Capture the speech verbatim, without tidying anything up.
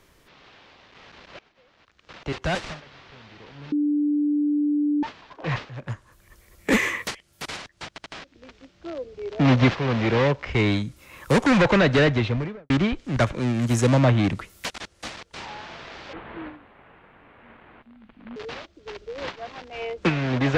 Tita ni igikundiro. Okay, uko kumva ko nagerageje muri babiri ngizemo amahirwe.